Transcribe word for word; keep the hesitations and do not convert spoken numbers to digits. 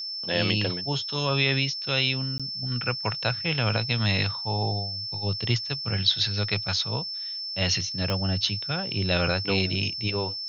Eh, a mí Y también. justo había visto ahí un, un reportaje, la verdad que me dejó un poco triste por el suceso que pasó. Eh, asesinaron a una chica y la verdad que No. di- digo,